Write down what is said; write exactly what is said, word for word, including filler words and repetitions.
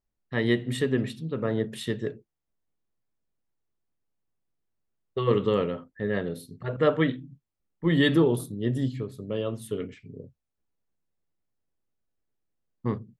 Ha, yetmişe demiştim de ben yetmiş yedi. Doğru doğru. Helal olsun. Hatta bu bu yedi olsun. Yedi iki olsun. Ben yanlış söylemişim ya. Hı.